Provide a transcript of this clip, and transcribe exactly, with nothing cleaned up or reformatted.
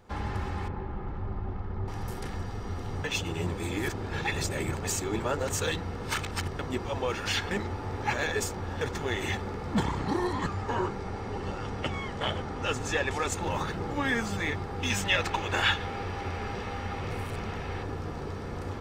Начни вив, знаю, Сильван оцень. Не поможешь. Мертвы. Нас взяли врасплох. Вылезли из ниоткуда.